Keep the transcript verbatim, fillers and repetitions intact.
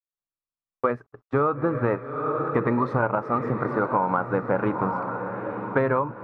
Pues yo desde que tengo uso de razón siempre he sido como más de perritos, pero